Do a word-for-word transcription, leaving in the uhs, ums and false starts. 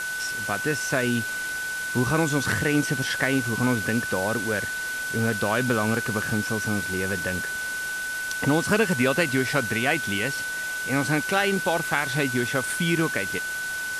Wat is sy, hoe gaan ons ons grense verskuif, hoe gaan ons dink daaroor, en oor daai belangrike beginsels in ons lewe dink. En ons gaan 'n gedeelte uit Josua drie uitlees, en ons gaan 'n klein paar verse uit Josua vier ook uitlees.